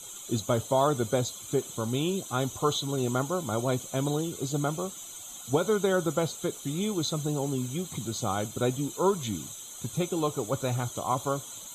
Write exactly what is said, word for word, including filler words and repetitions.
is by far the best fit for me. I'm personally a member. My wife, Emily, is a member. Whether they're the best fit for you is something only you can decide, but I do urge you to take a look at what they have to offer